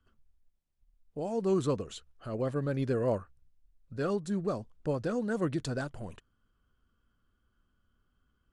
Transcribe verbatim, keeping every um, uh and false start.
All those others, however many there are, they'll do well, but they'll never get to that point.